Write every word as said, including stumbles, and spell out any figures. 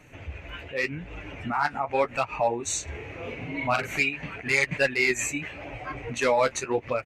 In "Man About the House", Murphy played the lazy George Roper.